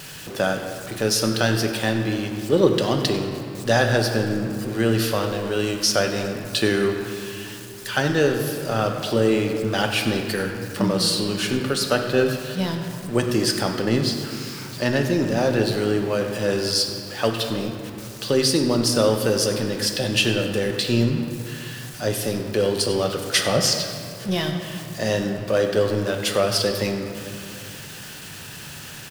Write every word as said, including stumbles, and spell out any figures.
that, because sometimes it can be a little daunting. That has been really fun and really exciting to kind of uh, play matchmaker from a solution perspective yeah. with these companies. And I think that is really what has helped me. Placing oneself as like an extension of their team, I think builds a lot of trust. Yeah. And by building that trust, I think